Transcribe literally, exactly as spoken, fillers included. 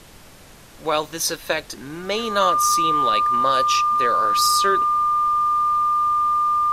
While this effect may not seem like much, there are certain